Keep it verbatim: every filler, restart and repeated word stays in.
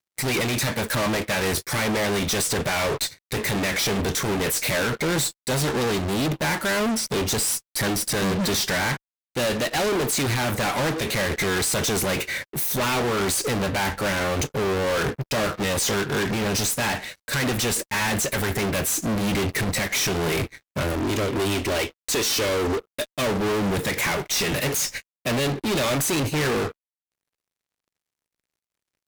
any type of comic that is primarily just about the connection between its characters doesn't really need backgrounds. It just tends to mm-hmm. distract. The the elements you have that aren't the characters, such as like flowers in the background or darkness or, or you know, just that kind of just adds everything that's needed contextually. Um, you don't need like to show a room with a couch in it. And then, you know, I'm seeing here